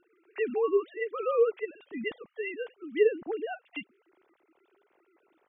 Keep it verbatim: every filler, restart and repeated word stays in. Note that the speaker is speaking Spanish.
De modo se evaluaba que las series obtenidas tuvieran buena actitud.